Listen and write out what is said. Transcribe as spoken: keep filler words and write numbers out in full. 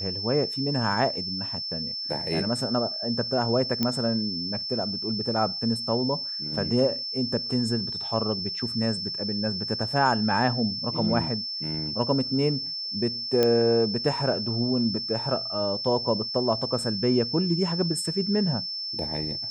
هي الهوايه في منها عائد الناحيه التانيه. ده يعني حقيقي. مثلا انا ب- انت بتاع هوايتك مثلا انك تلعب، بتقول بتلعب تنس طاوله، مم. فدي انت بتنزل بتتحرك بتشوف ناس بتقابل ناس بتتفاعل معاهم، رقم مم. واحد. مم. رقم اتنين، بت بتحرق دهون، بتحرق آه، طاقه، بتطلع طاقه سلبيه، كل دي حاجات بتستفيد منها. ده حقيقي.